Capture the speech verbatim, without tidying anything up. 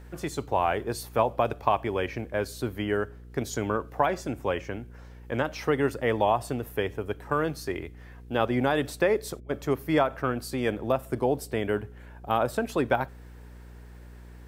Currency supply is felt by the population as severe consumer price inflation, and that triggers a loss in the faith of the currency. Now, the United States went to a fiat currency and left the gold standard uh, essentially back